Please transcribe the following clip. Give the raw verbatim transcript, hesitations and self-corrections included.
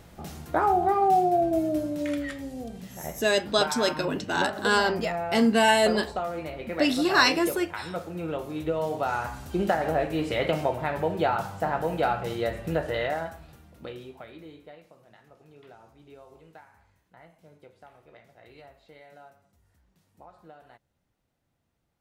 So I'd love to like go into that. Um, yeah. And then, but yeah, I guess like. Cũng như là video và chúng ta có thể chia sẻ trong vòng hai mươi bốn giờ. Sau hai mươi bốn giờ thì chúng ta sẽ bị hủy đi cái phần hình ảnh và cũng như là video của chúng ta. Đấy, chụp xong rồi các bạn có thể share lên, post lên này.